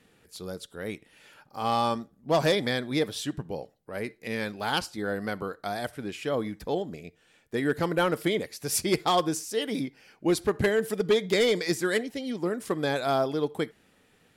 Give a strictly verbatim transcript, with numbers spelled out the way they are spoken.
So that's great. Um, well, hey, man, we have a Super Bowl, right? And last year, I remember uh, after the show, you told me that you were coming down to Phoenix to see how the city was preparing for the big game. Is there anything you learned from that uh, little quick